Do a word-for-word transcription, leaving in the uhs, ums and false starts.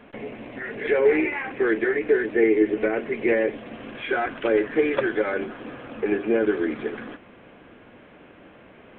Joey, for a Dirty Thursday, is about to get shocked by a taser gun in his nether region.